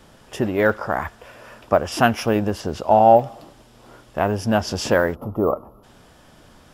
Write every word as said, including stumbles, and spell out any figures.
to the aircraft. But essentially, this is all that is necessary to do it.